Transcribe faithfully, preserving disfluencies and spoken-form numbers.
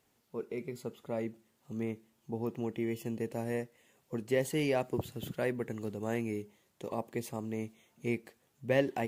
और एक एक सब्सक्राइब हमें बहुत मोटिवेशन देता है। और जैसे ही आप सब्सक्राइब बटन को दबाएंगे तो आपके सामने एक बेल